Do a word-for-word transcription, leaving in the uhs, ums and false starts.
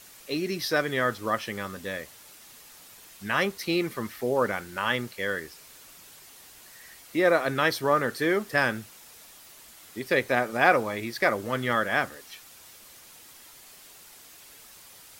eighty-seven yards rushing on the day. nineteen from Ford on nine carries. He had a, a nice run or two, ten. You take that, that away, he's got a one-yard average.